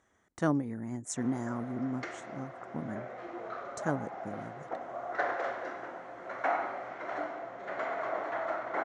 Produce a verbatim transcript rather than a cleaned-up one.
Tell me your answer now, you much-loved woman. Tell it, beloved.